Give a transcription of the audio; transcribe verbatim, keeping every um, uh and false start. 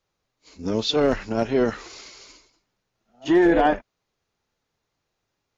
No, sir, not here. Jude, I